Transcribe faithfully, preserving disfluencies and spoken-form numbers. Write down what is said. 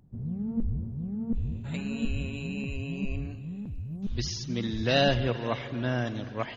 بسم الله الرحمن الرحيم